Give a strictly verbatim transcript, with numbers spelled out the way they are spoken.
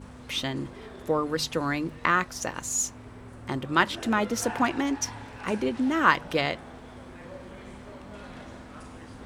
option for restoring access. And much to my disappointment, I did not get